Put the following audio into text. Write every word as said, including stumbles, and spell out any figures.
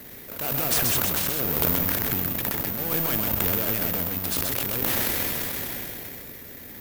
That, that's pretty straightforward. I mean, it could be, it could be more, it might not be, I don't, you know, I don't mean to speculate.